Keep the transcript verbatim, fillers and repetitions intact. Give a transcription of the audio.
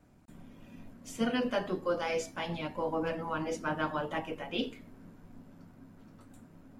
Zer gertatuko da Espainiako Gobernuan ez badago aldaketarik?